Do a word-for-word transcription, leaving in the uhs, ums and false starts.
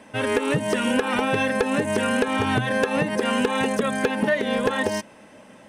चमार चमार चमार चमार चमार